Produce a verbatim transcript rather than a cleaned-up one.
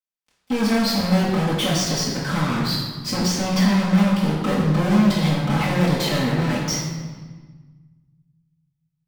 He was also local justice of the cause, since the entire monarchy of Britain belonged to him by hereditary right.